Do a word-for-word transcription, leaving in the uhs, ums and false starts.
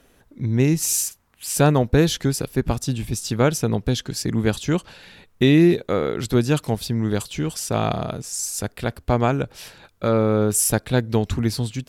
Mais ça n'empêche que ça fait partie du festival, ça n'empêche que c'est l'ouverture. Et euh, je dois dire qu'en film l'ouverture, ça, ça claque pas mal. Euh, ça claque dans tous les sens du